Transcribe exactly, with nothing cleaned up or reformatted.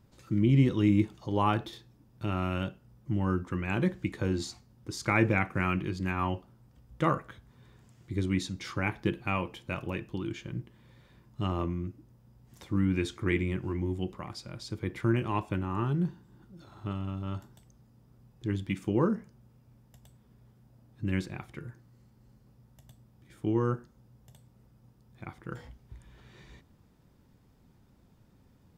immediately a lot uh, more dramatic because the sky background is now dark because we subtracted out that light pollution um, through this gradient removal process. If I turn it off and on, uh, there's before and there's after. Before, after.